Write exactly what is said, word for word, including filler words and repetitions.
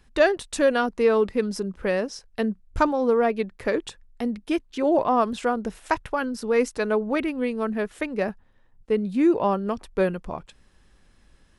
Don't turn out the old hymns and prayers, and pummel the ragged coat, and get your arms round the fat one's waist and a wedding ring on her finger, then you are not Bonaparte.